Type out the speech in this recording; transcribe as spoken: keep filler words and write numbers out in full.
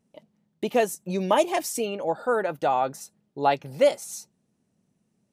Because you might have seen or heard of dogs like this.